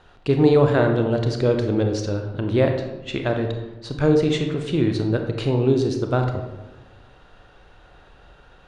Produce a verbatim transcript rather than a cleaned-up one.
Give me your hand and let us go to the minister, and yet, she added, suppose he should refuse and that the king loses the battle.